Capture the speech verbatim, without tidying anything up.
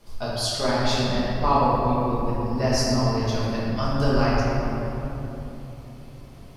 Abstraction empower people with less knowledge of an underlying